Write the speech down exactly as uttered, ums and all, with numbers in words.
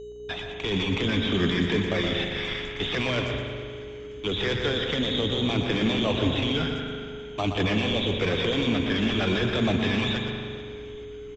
Que delinquen en el suroriente del país esté muerto. Lo cierto es que nosotros mantenemos la ofensiva, mantenemos las operaciones, mantenemos las alertas, mantenemos